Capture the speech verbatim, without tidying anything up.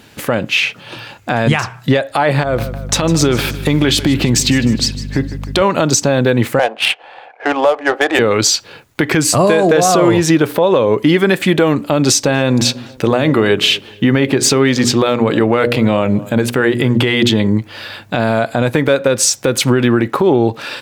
French. And yeah. yet I have tons of English-speaking students who don't understand any French, who love your videos because oh, they're, they're wow. so easy to follow. Even if you don't understand the language, you make it so easy to learn what you're working on, and it's very engaging. Uh, and I think that that's that's really, really cool.